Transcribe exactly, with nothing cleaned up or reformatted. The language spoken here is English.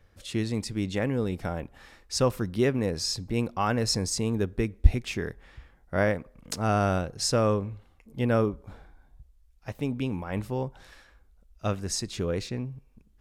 choosing to be genuinely kind, self-forgiveness, being honest and seeing the big picture, right? Uh, so, you know, I think being mindful of the situation